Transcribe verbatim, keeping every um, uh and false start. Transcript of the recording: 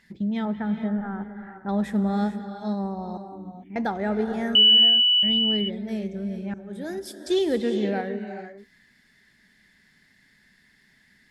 频尿上升啊，然后什么呃海岛要被淹了，是因为人类怎么怎么样？我觉得这个就是有点儿